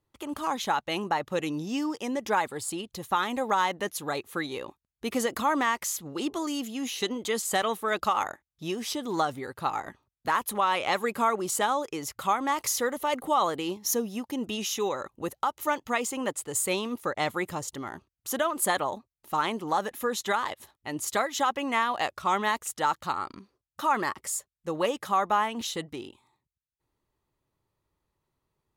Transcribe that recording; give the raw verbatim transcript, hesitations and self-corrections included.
in car shopping by putting you in the driver's seat to find a ride that's right for you. Because at CarMax, we believe you shouldn't just settle for a car. You should love your car. That's why every car we sell is CarMax certified quality, so you can be sure with upfront pricing that's the same for every customer. So don't settle. Find love at first drive and start shopping now at CarMax dot com. CarMax, the way car buying should be.